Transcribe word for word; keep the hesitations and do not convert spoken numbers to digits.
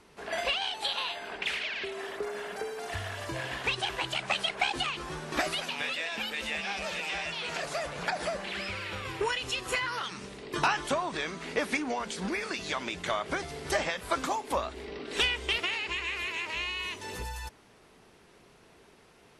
What did you tell him? I told him if he wants really yummy carpet, to head for Copa.